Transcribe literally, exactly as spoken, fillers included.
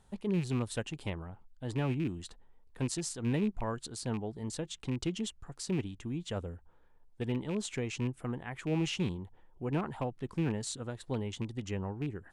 The mechanism of such a camera, as now used, consists of many parts assembled in such contiguous proximity to each other that an illustration from an actual machine would not help the clearness of explanation to the general reader.